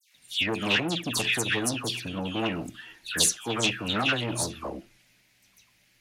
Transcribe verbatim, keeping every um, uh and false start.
Jednoręki potwierdzająco cygnął dłonią, lecz człowiek się nadal nie ozwał.